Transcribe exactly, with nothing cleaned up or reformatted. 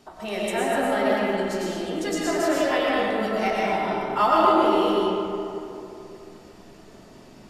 Paying tons of money in the gym. I'm just gonna show you how you can do it at home. All you need